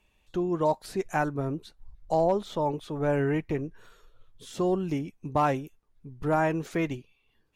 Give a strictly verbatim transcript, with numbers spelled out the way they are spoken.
Two Roxy albums, all songs were written solely by Bryan Ferry.